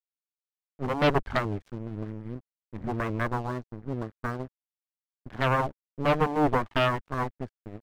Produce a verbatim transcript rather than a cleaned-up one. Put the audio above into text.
It will never tell you to me my name, and who my mother was, and who my father, and how I never knew that Harry tried to speak.